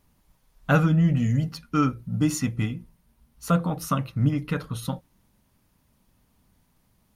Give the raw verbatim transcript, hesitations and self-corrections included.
Avenue du huit E B C P, cinquante-cinq mille quatre cents.